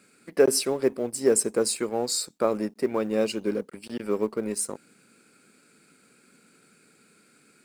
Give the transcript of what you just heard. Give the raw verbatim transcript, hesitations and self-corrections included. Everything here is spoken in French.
Mutation répondit à cette assurance par des témoignages de la plus vive reconnaissance.